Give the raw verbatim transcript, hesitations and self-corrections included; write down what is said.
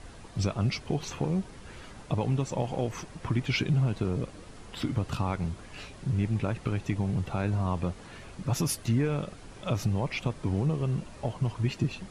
sehr anspruchsvoll. Aber um das auch auf politische Inhalte zu übertragen, neben Gleichberechtigung und Teilhabe, was ist dir als Nordstadt-Bewohnerin auch noch wichtig?